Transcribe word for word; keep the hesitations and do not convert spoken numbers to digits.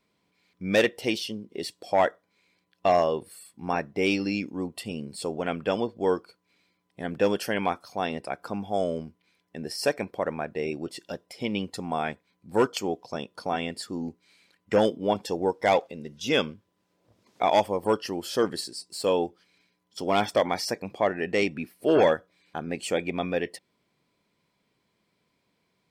Meditation is part of my daily routine. So when I'm done with work and I'm done with training my clients, I come home, and the second part of my day, which is attending to my virtual clients who don't want to work out in the gym, I offer virtual services. So, so when I start my second part of the day, before I make sure I get my meditation.